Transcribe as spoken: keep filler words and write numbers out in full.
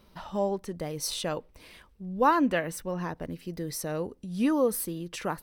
whole today's show. Wonders will happen if you do so. You will see, trust